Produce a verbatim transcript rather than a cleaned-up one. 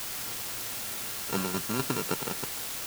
А может, мне тебя потратить?